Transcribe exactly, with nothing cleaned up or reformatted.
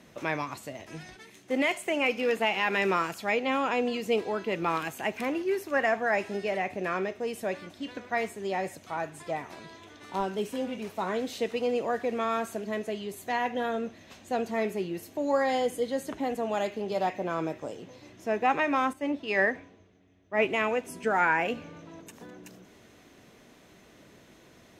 my moss in. The next thing I do is I add my moss. Right now I'm using orchid moss. I kind of use whatever I can get economically so I can keep the price of the isopods down. Um, they seem to do fine shipping in the orchid moss. Sometimes I use sphagnum, sometimes I use forest. It just depends on what I can get economically. So I've got my moss in here. Right now it's dry.